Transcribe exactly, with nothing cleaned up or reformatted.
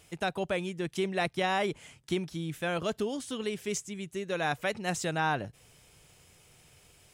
est en compagnie de Kim Lacaille. Kim qui fait un retour sur les festivités de la Fête nationale.